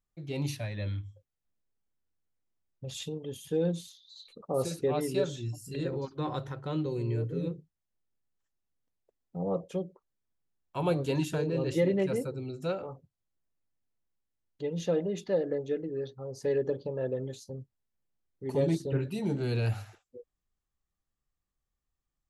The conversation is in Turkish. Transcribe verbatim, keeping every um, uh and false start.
Geniş aile mi? Şimdi söz Söz askeri asker bir dizisi. biraz Orada Atakan da doğru. oynuyordu. Ama çok Ama artık Geniş şey aileyle var. Diğeri şeyi neydi? kıyasladığımızda Ah, geniş aile işte eğlencelidir. Hani seyrederken eğlenirsin, gülersin. komiktir değil mi böyle?